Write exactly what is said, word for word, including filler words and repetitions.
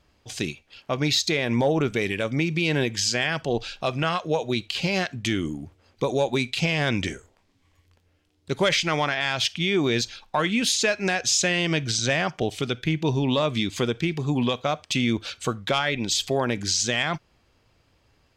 healthy, of me staying motivated, of me being an example of not what we can't do, but what we can do. The question I want to ask you is, are you setting that same example for the people who love you, for the people who look up to you for guidance, for an example